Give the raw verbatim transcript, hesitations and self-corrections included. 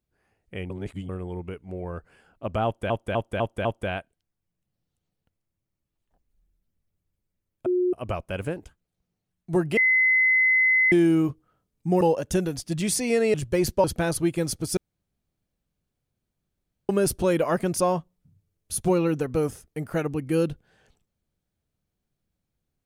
And you'll need to learn a little bit more about that, about that, about that, about that event. We're getting to mortal attendance. Did you see any baseball this past weekend specifically? Ole Miss played Arkansas. Spoiler, they're both incredibly good.